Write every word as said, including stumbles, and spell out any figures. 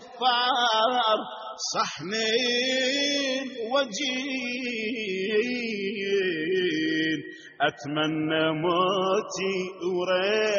الكفار صحنين وجين أتمنى موتي وريح